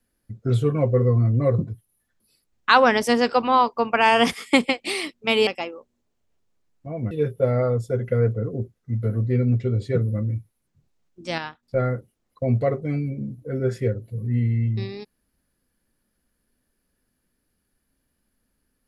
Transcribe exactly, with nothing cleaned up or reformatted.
El sur no, perdón, el norte. Ah, bueno, eso es como comprar Mérida Caibo. No, Mérida está cerca de Perú y Perú tiene mucho desierto también. Ya. O sea, comparten el desierto y Mm,